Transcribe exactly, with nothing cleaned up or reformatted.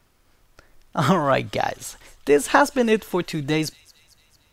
Alright guys, this has been it for today's